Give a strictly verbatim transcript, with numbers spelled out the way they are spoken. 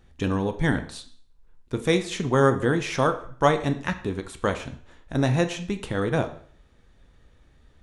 General appearance. The face should wear a very sharp, bright, and active expression, and the head should be carried up.